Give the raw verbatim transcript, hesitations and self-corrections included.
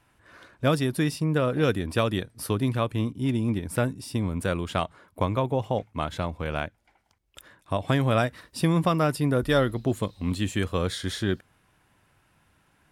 了解最新的热点焦点，锁定调频一零一点三，新闻在路上。广告过后马上回来。好，欢迎回来。新闻放大镜的第二个部分，我们继续和时事